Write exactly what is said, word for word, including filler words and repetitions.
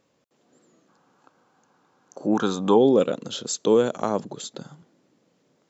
курс доллара на шестое августа